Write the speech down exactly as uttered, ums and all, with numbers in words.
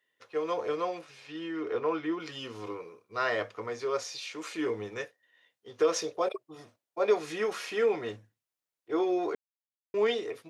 Porque eu não eu não vi eu não li o livro na época, mas eu assisti o filme, né. Então, assim, quando eu quando eu vi o filme, eu mui